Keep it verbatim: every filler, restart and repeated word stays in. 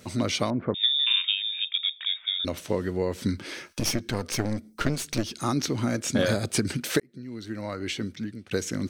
Mal schauen, noch vorgeworfen, die Situation künstlich anzuheizen. Ja. Er hat sie mit Fake News, wie normal bestimmt Lügenpresse und